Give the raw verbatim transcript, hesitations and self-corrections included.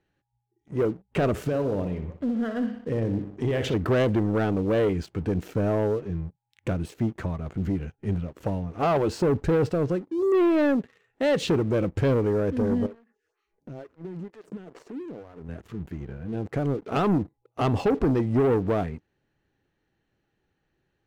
you know, kind of fell on him. Mm-hmm. And he actually grabbed him around the waist, but then fell and got his feet caught up, and Vita ended up falling. I was so pissed. I was like, man, that should have been a penalty right there. Mm-hmm. But uh, you know, you're just not seeing a lot of that from Vita. And I'm kind of, I'm, I'm hoping that you're right.